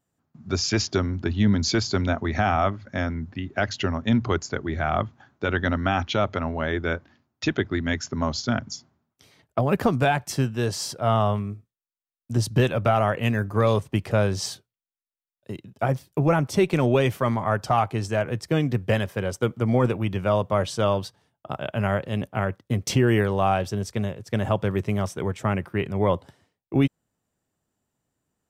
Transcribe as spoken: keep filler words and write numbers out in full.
the system, the human system that we have and the external inputs that we have that are going to match up in a way that typically makes the most sense. I want to come back to this, um, this bit about our inner growth, because I, what I'm taking away from our talk is that it's going to benefit us the, the more that we develop ourselves uh, in our in our interior lives, and it's gonna it's gonna help everything else that we're trying to create in the world. We